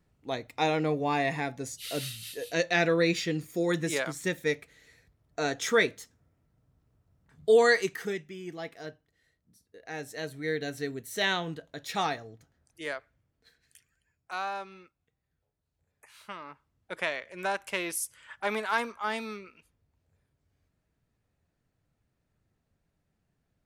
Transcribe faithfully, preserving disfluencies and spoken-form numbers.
Like, I don't know why I have this uh, adoration for this yeah. specific uh, trait. Or it could be like a, as as weird as it would sound, a child. Yeah. Um. Huh. Okay. In that case, I mean, I'm I'm.